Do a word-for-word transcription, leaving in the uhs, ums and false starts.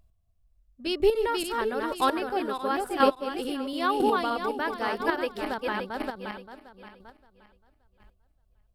ବିଭିନ୍ନ ସ୍ଥାନରୁ ଅନେକ ଲୋକ ଆସିଲେ ଏହି ମିଆଉ ମାଇଁ ଥିବା ଗାଈକୁ ଦେଖିବା ପାଇଁ।